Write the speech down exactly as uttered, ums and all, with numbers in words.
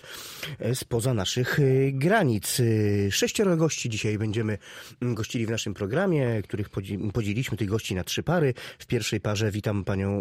spoza naszych granic. Sześcioro gości dzisiaj będziemy gościli w naszym programie, których podzieliliśmy tych gości na trzy pary. W pierwszej parze witam panią